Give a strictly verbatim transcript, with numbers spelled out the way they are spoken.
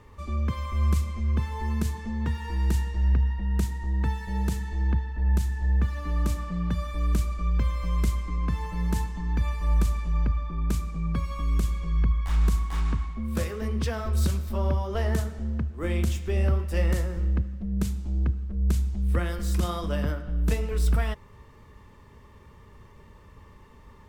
Jumps and falling, rage building, friends lolling, fingers cramped.